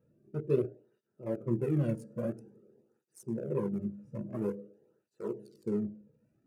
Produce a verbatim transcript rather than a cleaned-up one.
But the uh, container is quite small than some other soaps, so